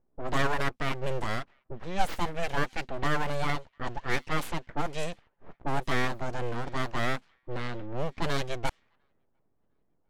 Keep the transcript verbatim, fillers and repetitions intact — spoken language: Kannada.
ಉಡಾವಣಾ ಪ್ಯಾಡ್ನಿಂದ G S L V rocket ಉಡಾವಣೆಯ ಅದು ಆಕಾಶಕ್ಕೆ ಹೋಗಿ ಸ್ಫೋಟ ಆಗೋದನ್ನು ನೋಡಿದಾಗ ನಾನು ಮೂಕನಾಗಿದ್ದೆ.